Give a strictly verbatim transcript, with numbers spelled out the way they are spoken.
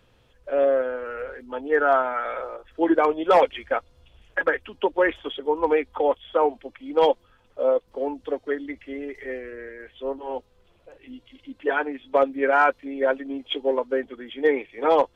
eh, in maniera fuori da ogni logica. E beh, tutto questo secondo me cozza un pochino eh, contro quelli che eh, sono i, i piani sbandierati all'inizio con l'avvento dei cinesi, no?